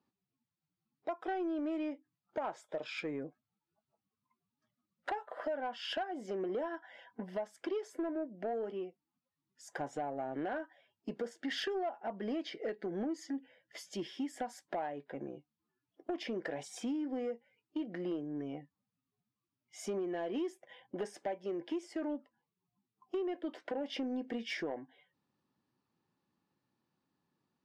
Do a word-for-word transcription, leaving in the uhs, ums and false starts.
по крайней мере, пасторшею. «Как хороша земля в воскресном уборе!» — сказала она и поспешила облечь эту мысль в стихи со спайками, очень красивые и длинные. Семинарист господин Киссеруб, имя тут, впрочем, ни при чем.